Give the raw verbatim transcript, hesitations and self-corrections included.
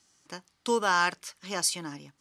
toda a arte reacionária.